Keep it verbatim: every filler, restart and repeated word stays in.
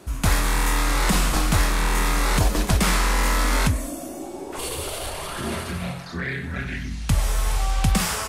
Weapon upgrade ready.